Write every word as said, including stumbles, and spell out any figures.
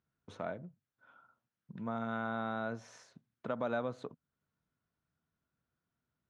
saiba, mas trabalhava só.